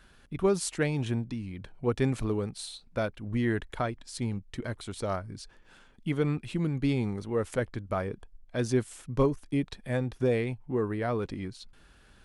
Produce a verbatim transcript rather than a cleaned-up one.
It was strange indeed what influence that weird kite seemed to exercise. Even human beings were affected by it, as if both it and they were realities.